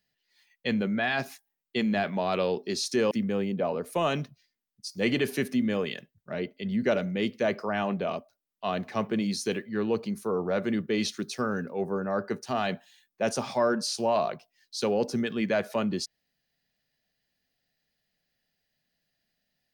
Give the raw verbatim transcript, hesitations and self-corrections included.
And the math in that model is still a fifty million dollars fund. It's negative fifty million, right? And you got to make that ground up on companies that you're looking for a revenue-based return over an arc of time. That's a hard slog. So ultimately that fund is